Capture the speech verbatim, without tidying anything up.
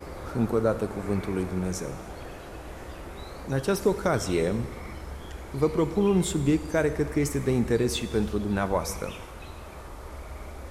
Încă o dată cuvântul lui Dumnezeu. În această ocazie vă propun un subiect care cred că este de interes și pentru dumneavoastră.